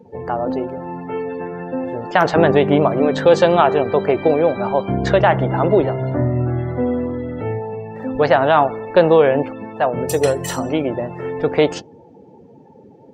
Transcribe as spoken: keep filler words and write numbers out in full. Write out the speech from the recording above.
能达到这一点，就是这样成本最低嘛，因为车身啊这种都可以共用，然后车架底盘不一样。我想让更多人在我们这个场地里边就可以体